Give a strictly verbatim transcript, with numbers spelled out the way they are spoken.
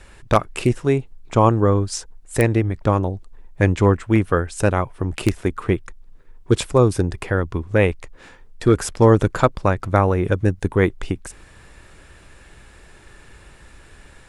Doc Keithley, John Rose, Sandy McDonald, and George Weaver set out from Keithley Creek, which flows into Caribou Lake, to explore the cup-like valley amid the Great Peaks.